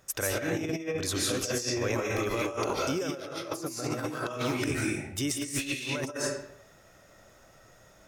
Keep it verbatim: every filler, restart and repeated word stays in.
Строение в результате военного переворота и действующая власть